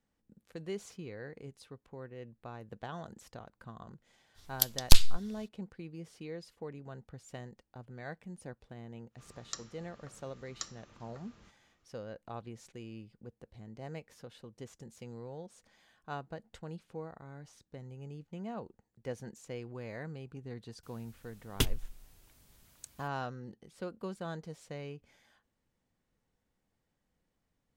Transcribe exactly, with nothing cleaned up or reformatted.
for this year, it's reported by the balance dot com uh, that unlike in previous years, forty-one percent of Americans are planning a special dinner or celebration at home. So uh, obviously with the pandemic, social distancing rules, uh, but twenty-four are spending an evening out. Doesn't say where, maybe they're just going for a drive. Um, so it goes on to say